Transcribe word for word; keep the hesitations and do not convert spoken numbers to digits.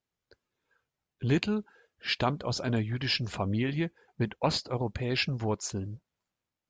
Little stammt aus einer jüdischen Familie mit osteuropäischen Wurzeln.